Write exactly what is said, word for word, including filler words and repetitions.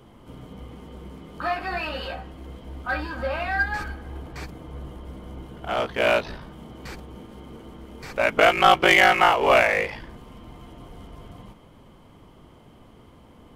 Gregory! Are you there? Oh god. They better not be going that way.